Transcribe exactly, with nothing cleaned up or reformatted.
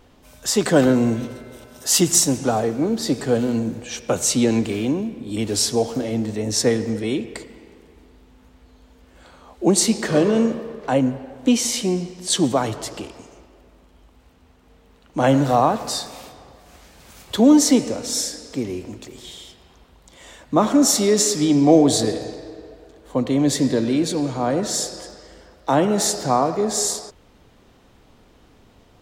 Sie können sitzen bleiben, Sie können spazieren gehen, jedes Wochenende denselben Weg. Und Sie können ein bisschen zu weit gehen. Mein Rat, tun Sie das gelegentlich. Machen Sie es wie Mose, von dem es in der Lesung heißt, eines Tages